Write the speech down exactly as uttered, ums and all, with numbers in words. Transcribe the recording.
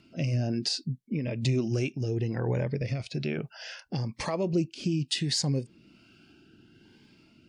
and, you know, do late loading or whatever they have to do. Um, probably key to some of